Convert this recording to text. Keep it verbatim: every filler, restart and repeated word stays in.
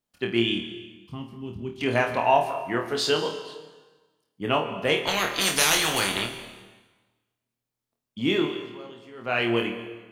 to be comfortable with what you have to offer, your facilities. You know, they are evaluating you as well as you're evaluating